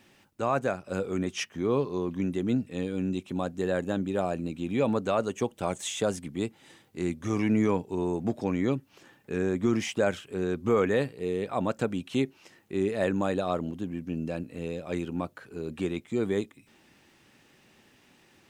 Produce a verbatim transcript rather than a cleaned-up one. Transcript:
daha da e, öne çıkıyor. E, gündemin e, önündeki maddelerden biri haline geliyor ama daha da çok tartışacağız gibi e, görünüyor e, bu konuyu. E, görüşler e, böyle e, ama tabii ki e, elma ile armudu birbirinden e, ayırmak e, gerekiyor ve